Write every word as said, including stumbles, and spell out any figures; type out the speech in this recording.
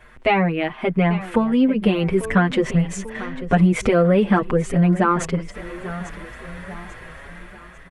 Faria had now fully regained his consciousness, but he still lay helpless and exhausted.